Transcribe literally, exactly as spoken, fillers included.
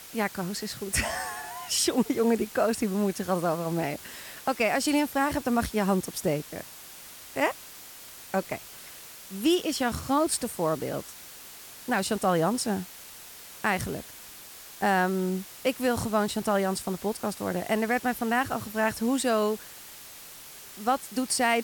Ja, Koos is goed. jongen, jongen, die Koos die bemoeit zich altijd overal mee. Oké, okay, als jullie een vraag hebben, dan mag je je hand opsteken. Hè? Oké. Okay. Wie is jouw grootste voorbeeld? Nou, Chantal Jansen. Eigenlijk. Um, ik wil gewoon Chantal Jansen van de podcast worden. En er werd mij vandaag al gevraagd, hoezo... Wat doet zij